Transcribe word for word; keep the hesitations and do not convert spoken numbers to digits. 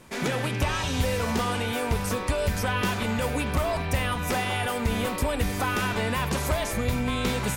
Well, we got a little money and we took a drive. You know, we broke down flat on the M twenty-five, and after freshman year, the